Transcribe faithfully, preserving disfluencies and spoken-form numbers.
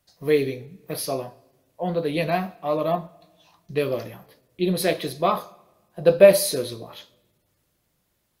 Waving. Əssalam. Onda da yenə alıram D variant. iyirmi səkkiz bax, the best sözü var.